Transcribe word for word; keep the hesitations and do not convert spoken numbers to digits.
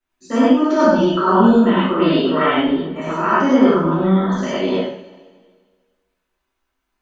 Seguito di Call Me Mercury Brandy, che fa parte del romanzo della serie.